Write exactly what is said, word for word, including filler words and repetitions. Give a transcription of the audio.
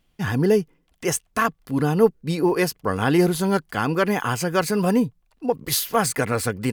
हामीलाई त्यस्ता पुरानो पिओएस प्रणालीहरूसँग काम गर्ने आशा गर्छन् भनी म विश्वास गर्न सक्दिनँ।